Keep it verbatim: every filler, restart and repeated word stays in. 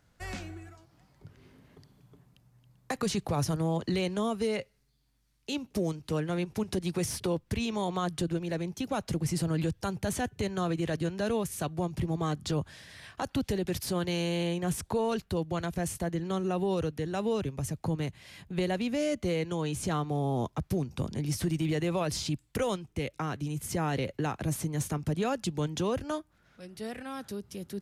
Eccoci qua, sono le nove in punto, il nove in punto di questo primo maggio duemilaventiquattro. Questi sono gli ottantasette e nove di Radio Onda Rossa. Buon primo maggio a tutte le persone in ascolto, buona festa del non lavoro o del lavoro, in base a come ve la vivete. Noi siamo appunto negli studi di Via dei Volsci, pronte ad iniziare la rassegna stampa di oggi. Buongiorno. Buongiorno a tutti e tutte